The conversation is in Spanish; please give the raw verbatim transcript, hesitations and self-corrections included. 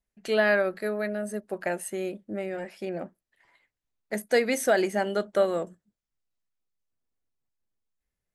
Claro, qué buenas épocas, sí, me imagino. Estoy visualizando todo.